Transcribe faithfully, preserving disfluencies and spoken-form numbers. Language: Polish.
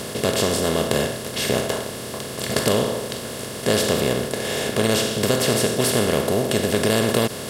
patrząc na mapę świata. Kto? Też to wiem. Ponieważ w dwa tysiące ósmym roku, kiedy wygrałem